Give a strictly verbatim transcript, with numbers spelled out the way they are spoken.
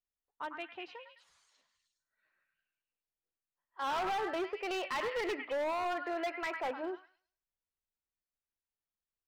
on vacations? Uh, well, basically, I didn't really go to like my cousins'